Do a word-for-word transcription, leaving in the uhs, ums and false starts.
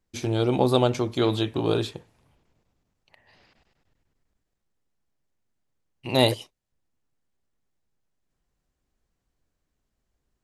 düşünüyorum. O zaman çok iyi olacak bu barış. Ne?